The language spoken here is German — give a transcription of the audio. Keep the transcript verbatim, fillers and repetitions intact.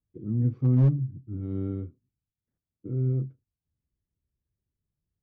angefangen. Äh, äh,